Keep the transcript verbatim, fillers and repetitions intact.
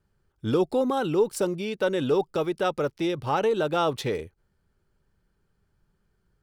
લોકોમાં લોકસંગીત અને લોકકવિતા પ્રત્યે ભારે લગાવ છે.